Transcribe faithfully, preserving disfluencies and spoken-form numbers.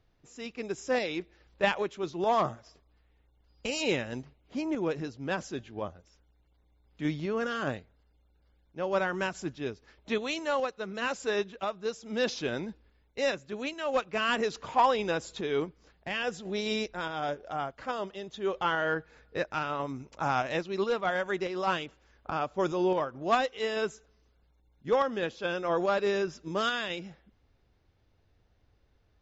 seeking to save that which was lost. And he knew what his message was. Do you and I know what our message is? Do we know what the message of this mission is? Do we know what God is calling us to as we uh, uh, come into our, um, uh, as we live our everyday life uh, for the Lord? What is your mission, or what is my